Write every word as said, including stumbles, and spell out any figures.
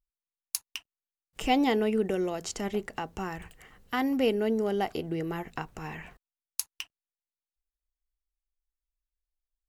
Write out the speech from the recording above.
Kenya noyudo loch tarik apar. An be nonyuola e dwe mar apar.